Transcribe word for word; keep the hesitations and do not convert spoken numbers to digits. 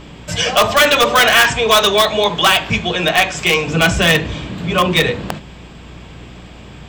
A friend of a friend asked me why there weren't more black people in the X Games, and I said, you don't get it.